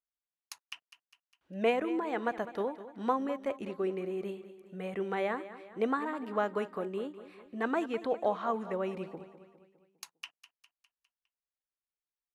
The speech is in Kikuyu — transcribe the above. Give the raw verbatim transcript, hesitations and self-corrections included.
Meru maya matatũ maumĩte irigo-inĩ rĩrĩ. Meru maya nĩ ma rangi wa ngoikoni na maigĩtwo o hau thĩ wa irigũ.